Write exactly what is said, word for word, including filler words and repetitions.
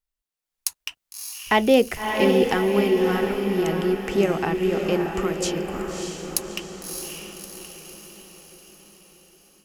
Adek ewi ang'wen mar mia gi piero ariyo en prochiko.